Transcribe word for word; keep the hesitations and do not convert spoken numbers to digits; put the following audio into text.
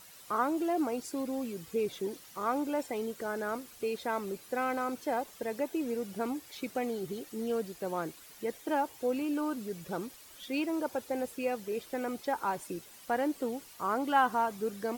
आङ्ग्ल-मैसूरु-युद्धेषु आङ्ग्लसैनिकानां तेषां मित्राणां च प्रगतिविरुद्धं क्षिपणीः नियोजितवान्, यत्र पोलिलूर् युद्धं, श्रीरङ्गपत्तनस्य वेष्टनं च आसीत्, परन्तु आङ्ग्लाः दुर्गं